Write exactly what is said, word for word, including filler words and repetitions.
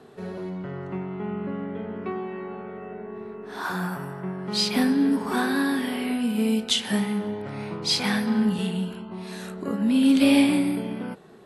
好像花儿与春相依，我迷恋